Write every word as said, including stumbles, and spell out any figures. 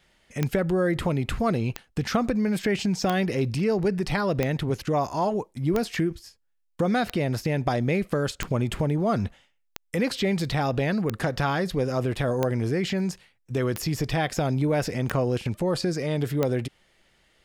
In February twenty twenty, the Trump administration signed a deal with the Taliban to withdraw all U S troops from Afghanistan by May first, twenty twenty-one. In exchange, the Taliban would cut ties with other terror organizations, they would cease attacks on U S and coalition forces, and a few other